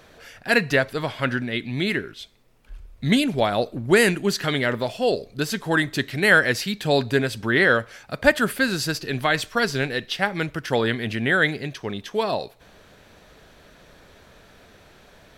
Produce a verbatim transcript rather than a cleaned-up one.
at a depth of one hundred eight meters. Meanwhile, wind was coming out of the hole. This according to Kinnair, as he told Denis Briere, a petrophysicist and vice president at Chapman Petroleum Engineering, in twenty twelve.